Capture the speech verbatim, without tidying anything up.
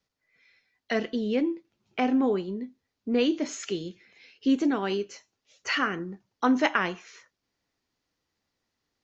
Yr un, er mwyn, neu ddysgu, hyd yn oed, tan, ond fe aeth.